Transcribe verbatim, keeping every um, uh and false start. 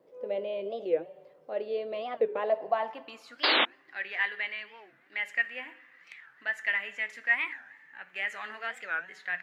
तो मैंने नहीं लिया। और ये मैं यहाँ पे पालक उबाल के पीस चुकी हूँ और ये आलू मैंने वो मैश कर दिया है। बस कढ़ाई चढ़ चुका है, अब गैस ऑन होगा, उसके बाद स्टार्ट